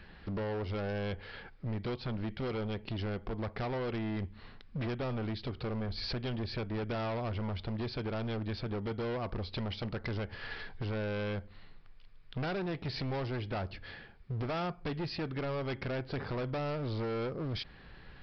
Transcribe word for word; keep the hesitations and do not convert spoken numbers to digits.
bol, že mi docent vytvoril nejaký, že podľa kalórií jedálny lístok, v ktorom je asi sedemdesiat jedál a že máš tam desať ráňajok, desať obedov a proste máš tam také, že, že na raňajky si môžeš dať dva päťdesiatgramové krajce chleba z